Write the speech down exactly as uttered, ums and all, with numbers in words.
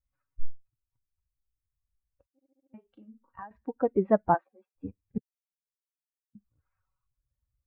Азбука безопасности.